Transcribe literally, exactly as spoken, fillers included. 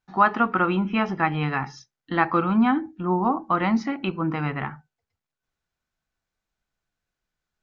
Cuatro provincias gallegas: La Coruña, Lugo, Ourense y Pontevedra.